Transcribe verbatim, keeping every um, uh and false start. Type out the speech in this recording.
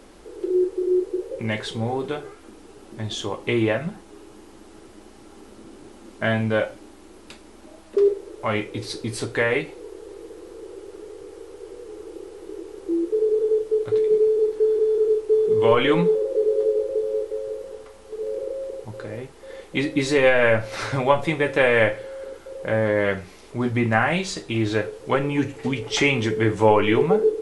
next mode, and so A M, and uh, oh, it's it's okay. Volume, okay, is is uh, one thing that uh, uh, will be nice is uh, when you we change the volume,